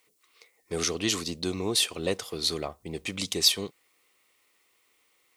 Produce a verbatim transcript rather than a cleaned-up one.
Mais aujourd'hui, je vous dis deux mots sur Lettres Zola, une publication